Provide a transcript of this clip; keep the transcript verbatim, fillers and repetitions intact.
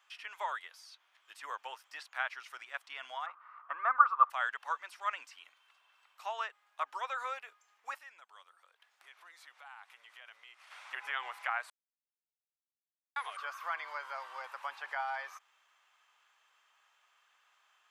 Christian Vargas. The two are both dispatchers for the F D N Y and members of the fire department's running team. Call it a brotherhood within the brotherhood. It brings you back and you get to meet, you're dealing with guys. Just running with a, with a bunch of guys.